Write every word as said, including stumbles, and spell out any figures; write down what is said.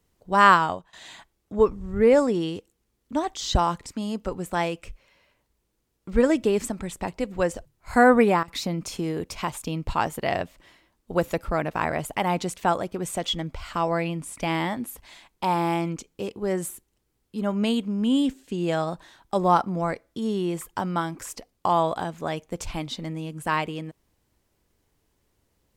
wow. What really not shocked me, but was like really gave some perspective was her reaction to testing positive with the coronavirus. And I just felt like it was such an empowering stance. And it was, you know, made me feel a lot more ease amongst all of like the tension and the anxiety and